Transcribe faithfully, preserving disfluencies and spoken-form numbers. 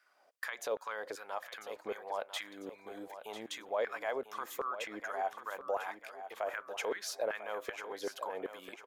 Kitesail Cleric is enough to make me want to move into white. Like, I would prefer to draft red-black if I have the choice, and I know Fisher Wizard's going to be